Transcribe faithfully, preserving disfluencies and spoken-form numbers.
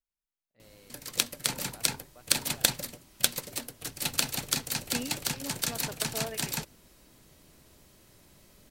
Eh, sí, nos ha pasado de que